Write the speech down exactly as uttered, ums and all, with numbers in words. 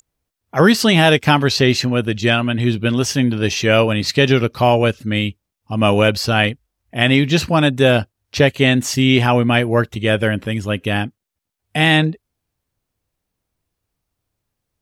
I recently had a conversation with a gentleman who's been listening to the show, and he scheduled a call with me on my website, and he just wanted to check in, see how we might work together and things like that. And